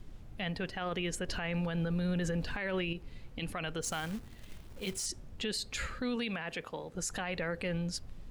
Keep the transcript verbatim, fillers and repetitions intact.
and totality is the time when the moon is entirely in front of the sun. It's just truly magical. The sky darkens,